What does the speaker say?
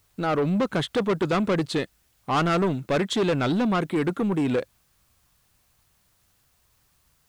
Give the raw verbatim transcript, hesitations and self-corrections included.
நான் ரொம்ப கஷ்டப்பட்டு தான் படிச்சேன், ஆனாலும் பரீட்சையில நல்ல மார்க் எடுக்க முடியல.